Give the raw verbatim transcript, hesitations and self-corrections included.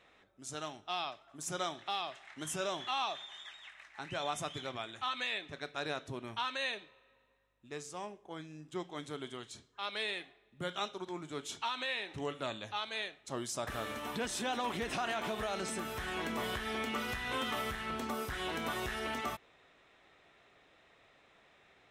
مسرون آه مسرون آه مسرون آه أنت أواسط تقبله آمين تكتاري أتونه آمين لزوم كونجو كونجو لجوج آمين بيت أنت رودو لجوج آمين تولد الله آمين توي ساكر جس يا لو كيت هاري أكبر على السن